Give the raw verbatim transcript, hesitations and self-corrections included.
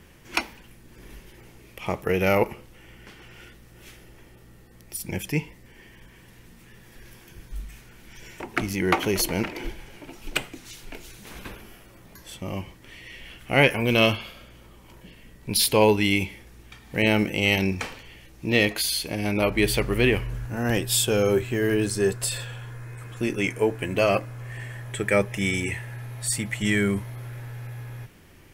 Pop right out. It's nifty. Easy replacement. So, all right, I'm gonna install the RAM and N I Cs, and that'll be a separate video. All right, so here is it completely opened up. Took out the C P U